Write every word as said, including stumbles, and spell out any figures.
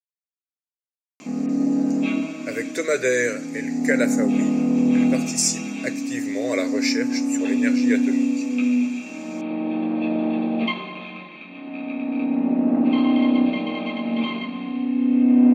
Avec Tomader El Khalafawi, elle participe activement à la recherche sur l'énergie atomique.